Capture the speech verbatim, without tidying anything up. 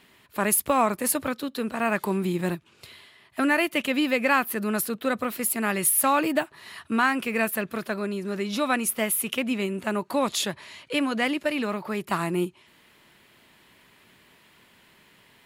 fare sport e soprattutto imparare a convivere. È una rete che vive grazie ad una struttura professionale solida, ma anche grazie al protagonismo dei giovani stessi che diventano coach e modelli per i loro coetanei.